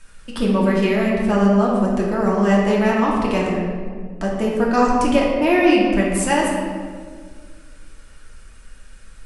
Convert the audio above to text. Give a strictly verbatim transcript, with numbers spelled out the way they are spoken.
He came over here and fell in love with the girl, and they ran off together. But they forgot to get married, Princess.